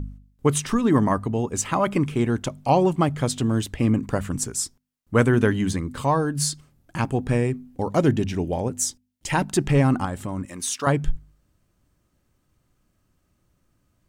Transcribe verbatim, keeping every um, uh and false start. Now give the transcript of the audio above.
What's truly remarkable is how I can cater to all of my customers' payment preferences. Whether they're using cards, Apple Pay, or other digital wallets, Tap to Pay on iPhone and Stripe